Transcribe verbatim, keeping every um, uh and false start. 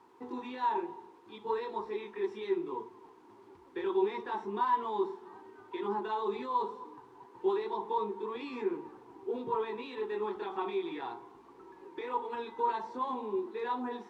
Estudiar y podemos seguir creciendo, pero con estas manos que nos ha dado Dios podemos construir un porvenir de nuestra familia. Pero con el corazón le damos el